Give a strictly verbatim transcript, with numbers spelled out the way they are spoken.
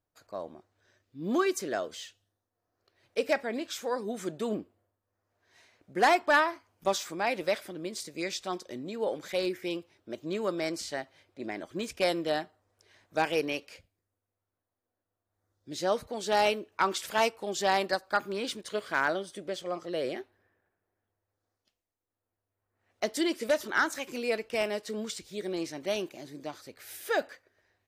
gekomen. Moeiteloos. Ik heb er niks voor hoeven doen. Blijkbaar was voor mij de weg van de minste weerstand een nieuwe omgeving met nieuwe mensen die mij nog niet kenden, waarin ik mezelf kon zijn, angstvrij kon zijn. Dat kan ik niet eens meer terughalen, dat is natuurlijk best wel lang geleden. En toen ik de wet van aantrekking leerde kennen, toen moest ik hier ineens aan denken. En toen dacht ik, fuck,